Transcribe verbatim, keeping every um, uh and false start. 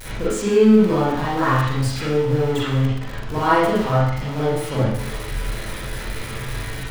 But seeing the blood, I laughed and strode villageward, lithe of heart and light of foot.